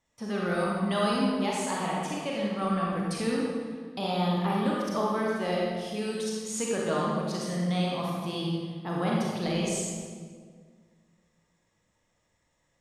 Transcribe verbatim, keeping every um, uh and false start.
to the room, knowing, yes, I had a ticket in row number two, and I looked over the huge Ziggo Dome, which is the name of the event place.